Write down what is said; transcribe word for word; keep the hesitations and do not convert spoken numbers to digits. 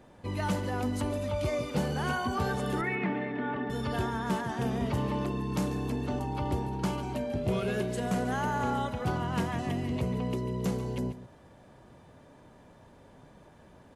Got down to the gate and I was dreaming of the night. Would it turn out right?